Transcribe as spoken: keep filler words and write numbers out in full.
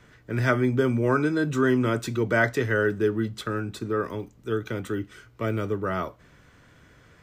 And having been warned in a dream not to go back to Herod, they returned to their own, their country by another route.